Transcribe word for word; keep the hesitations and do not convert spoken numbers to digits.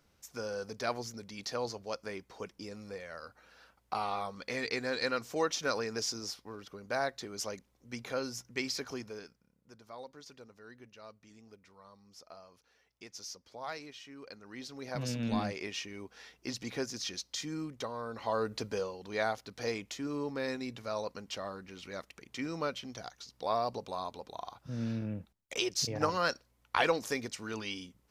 the the devil's in the details of what they put in there. Um, and, and and unfortunately, and this is where it's going back to, is like, because basically the the developers have done a very good job beating the drums of it's a supply issue, and the reason we have a supply mm. issue is because it's just too darn hard to build. We have to pay too many development charges. We have to pay too much in taxes, blah, blah, blah, blah, blah. Mm. It's yeah. not, I don't think it's really